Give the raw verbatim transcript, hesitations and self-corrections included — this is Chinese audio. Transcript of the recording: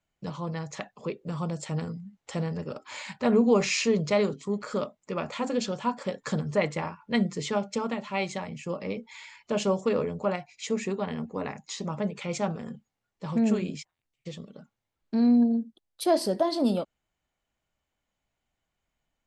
然后呢才会，然后呢才能才能那个。但如果是你家里有租客，对吧？他这个时候他可可能在家，那你只需要交代他一下，你说，哎，到时候会有人过来修水管的人过来，是麻烦你开一下门，然后注意一嗯下些什么的。嗯，确实，但是你有